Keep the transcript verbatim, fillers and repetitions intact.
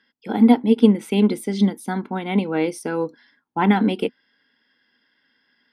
You'll end up making the same decision at some point anyway, so why not make it